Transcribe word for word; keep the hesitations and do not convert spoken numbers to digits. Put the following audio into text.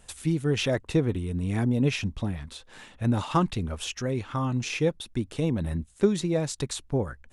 Feverish activity in the ammunition plants, and the hunting of stray Han ships became an enthusiastic sport.